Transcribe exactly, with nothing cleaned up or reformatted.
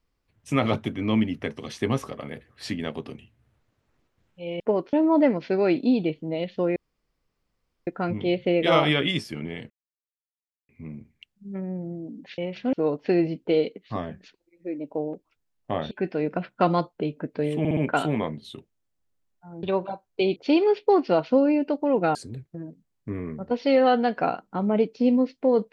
つながってて飲みに行ったりとかしてますからね。不思議なことに。えー、そうそれもでもすごいいいですね。そういう関係うん。いや、い性が。や、いいですよね。うん。うん。えー、それを通じて、そ、はい。そういうふうにこう、はい。聞くというか、深まっていくというそう、そか、うなんですよ。あの広がっていく。チームスポーツはそういうところが、ですね。うん、うん。私はなんか、あんまりチームスポーツ